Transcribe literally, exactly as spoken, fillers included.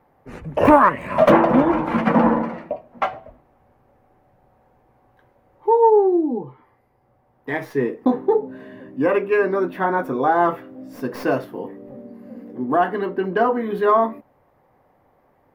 Whoo! That's it. Yet again, another try not to laugh. Successful. I'm racking up them W's, y'all.